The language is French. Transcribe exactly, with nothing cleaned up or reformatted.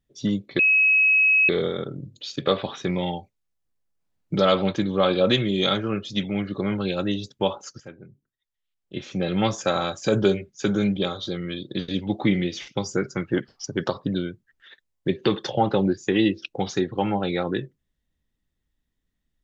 que euh, c'est pas forcément dans la volonté de vouloir regarder, mais un jour je me suis dit bon, je vais quand même regarder juste voir ce que ça donne. Et finalement, ça, ça donne, ça donne bien. J'aime, j'ai beaucoup aimé. Je pense que ça, ça me fait, ça fait partie de mes top trois en termes de séries. Et je conseille vraiment à regarder.